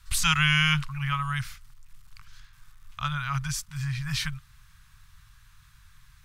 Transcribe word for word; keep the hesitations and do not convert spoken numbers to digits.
I'm gonna go on the roof. I don't know. This this, this shouldn't.